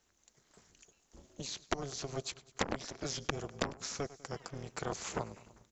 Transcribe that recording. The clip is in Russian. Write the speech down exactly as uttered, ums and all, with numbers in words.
использовать пульт сбербокса как микрофон